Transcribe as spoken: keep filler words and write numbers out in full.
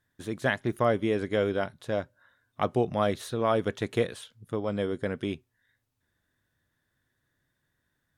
It was exactly five years ago that uh, I bought my Saliva tickets for when they were going to be